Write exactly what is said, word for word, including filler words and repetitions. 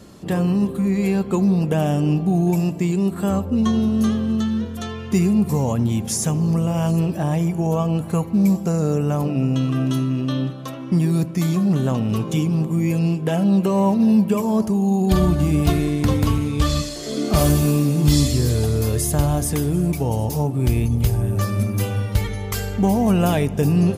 Trăng khuya công đàn buông tiếng khóc, tiếng gõ nhịp sông lang ai oan khóc tơ lòng, như tiếng lòng chim quyên đang đón gió thu về. Anh giờ xa xứ bỏ quê nhà, bỏ lại tình